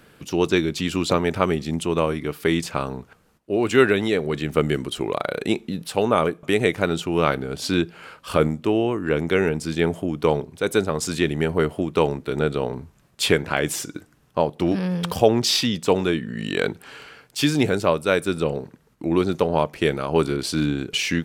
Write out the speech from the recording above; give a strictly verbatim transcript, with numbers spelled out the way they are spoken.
做这个技术上面，他们已经做到一个非常，我觉得人眼我已经分辨不出来了。因从哪边可以看得出来呢？是很多人跟人之间互动，在正常世界里面会互动的那种潜台词，哦，读空气中的语言。其实你很少在这种无论是动画片啊，或者是虚